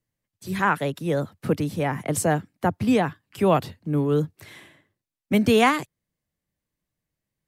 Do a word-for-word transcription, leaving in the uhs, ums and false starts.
de har reageret på det her. Altså, der bliver gjort noget. Men det er